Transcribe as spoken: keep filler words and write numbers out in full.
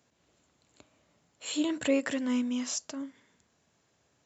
фильм проигранное место